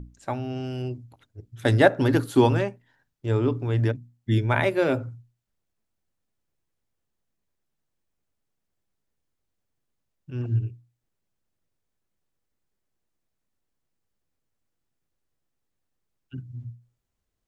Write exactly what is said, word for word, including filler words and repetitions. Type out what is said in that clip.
xong phải nhất mới được xuống ấy, nhiều lúc mấy đứa vì mãi cơ. Ừ. Ừ.